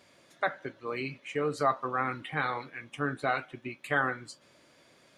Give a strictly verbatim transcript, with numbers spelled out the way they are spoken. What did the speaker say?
Unexpectedly shows up around town and turns out to be Karen's